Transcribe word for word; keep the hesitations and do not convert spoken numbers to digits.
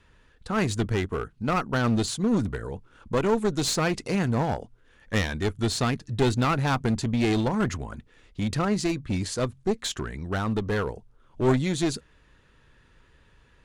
ties the paper not round the smooth barrel, but over the sight and all, and if the sight does not happen to be a large one, he ties a piece of thick string round the barrel, or uses